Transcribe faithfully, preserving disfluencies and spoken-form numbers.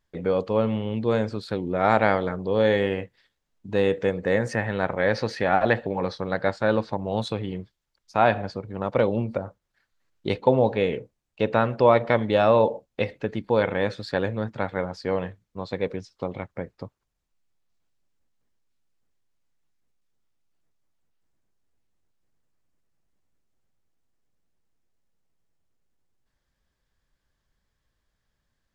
Veo a todo el mundo en su celular hablando de, de tendencias en las redes sociales, como lo son la casa de los famosos, y, ¿sabes? Me surgió una pregunta, y es como que, ¿qué tanto han cambiado este tipo de redes sociales nuestras relaciones? No sé qué piensas tú al respecto.